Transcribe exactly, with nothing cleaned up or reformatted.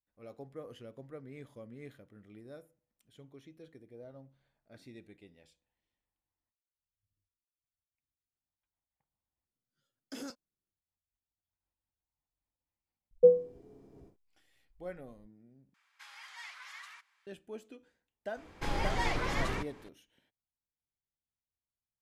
O la compro, o se la compro a mi hijo, a mi hija, pero en realidad son cositas que te quedaron así de pequeñas. Bueno, has puesto tan, tan aprietos.